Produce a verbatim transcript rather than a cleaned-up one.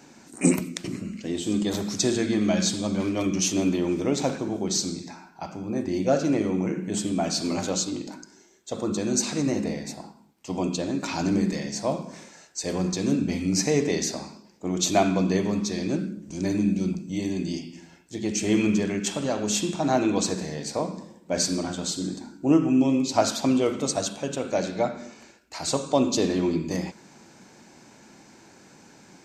예수님께서 구체적인 말씀과 명령 주시는 내용들을 살펴보고 있습니다. 앞부분에 네 가지 내용을 예수님 말씀을 하셨습니다. 첫 번째는 살인에 대해서, 두 번째는 간음에 대해서, 세 번째는 맹세에 대해서, 그리고 지난번 네 번째는 눈에는 눈, 이에는 이, 이렇게 죄의 문제를 처리하고 심판하는 것에 대해서 말씀을 하셨습니다. 오늘 본문 사십삼 절부터 사십팔 절까지가 다섯 번째 내용인데